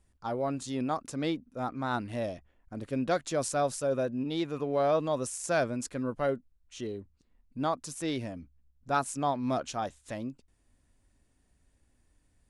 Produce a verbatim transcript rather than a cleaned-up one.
I want you not to meet that man here, and to conduct yourself so that neither the world nor the servants can reproach you. Not to see him. That's not much, I think.